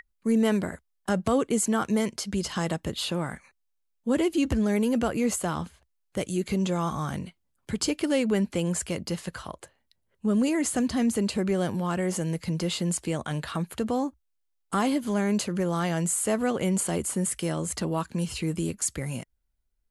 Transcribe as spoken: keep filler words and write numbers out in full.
Remember, a boat is not meant to be tied up at shore. What have you been learning about yourself that you can draw on, particularly when things get difficult? When we are sometimes in turbulent waters and the conditions feel uncomfortable, I have learned to rely on several insights and skills to walk me through the experience.